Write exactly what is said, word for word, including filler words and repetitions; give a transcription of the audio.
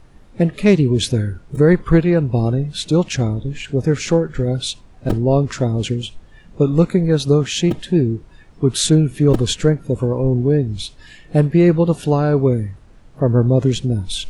And Katy was there, very pretty and bonny, still childish, with her short dress and long trousers, but looking as though she, too, would soon feel the strength of her own wings, and be able to fly away from her mother's nest.